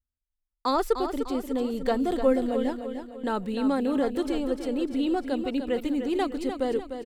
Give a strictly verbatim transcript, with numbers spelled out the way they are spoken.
ఆసుపత్రి చేసిన ఈ గందరగోళం వల్ల నా బీమాను రద్దు చేయవచ్చని బీమా కంపెనీ ప్రతినిధి నాకు చెప్పారు.